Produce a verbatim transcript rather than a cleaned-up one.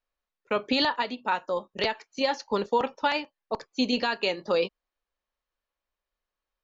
Propila adipato reakcias kun fortaj oksidigagentoj.